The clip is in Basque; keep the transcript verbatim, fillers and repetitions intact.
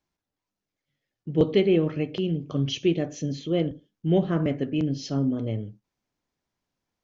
Botere horrekin konspiratzen zuen Mohammed bin Salmanen.